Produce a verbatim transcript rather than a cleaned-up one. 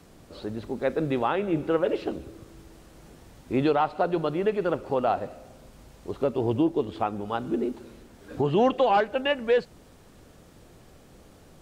जिसको कहते हैं डिवाइन इंटरवेंशन। ये जो रास्ता जो मदीने की तरफ खोला है उसका तो हुजूर को तो सांगुमान भी नहीं था। हुजूर तो अल्टरनेट बेस